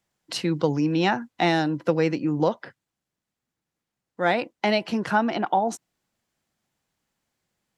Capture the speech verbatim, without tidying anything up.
to bulimia and the way that you look, right? And it can come in all